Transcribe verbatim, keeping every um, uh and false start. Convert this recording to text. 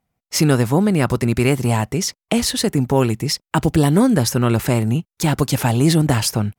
Συνοδευόμενη από την υπηρέτριά της, έσωσε την πόλη της, αποπλανώντας τον Ολοφέρνη και αποκεφαλίζοντάς τον.